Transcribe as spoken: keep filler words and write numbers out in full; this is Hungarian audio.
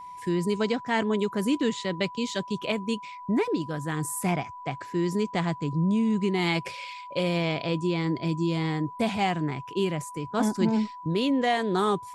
főzni, vagy akár mondjuk az idősebbek is, akik eddig nem igazán szerettek főzni, tehát egy nyűgnek, egy ilyen, egy ilyen tehernek érezték azt, uh-huh. hogy minden nap